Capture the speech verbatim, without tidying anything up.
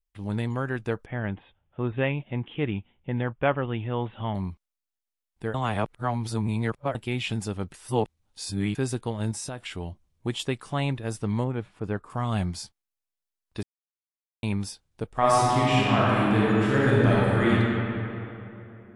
when they murdered their parents, Jose and Kitty, in their Beverly Hills home. Their allegations of abuse, physical and sexual, which they claimed as the motive for their crimes. The prosecution argued they were driven by greed.